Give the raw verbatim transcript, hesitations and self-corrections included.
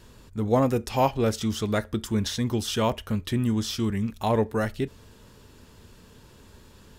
The one at the top lets you select between single shot, continuous shooting, auto bracket,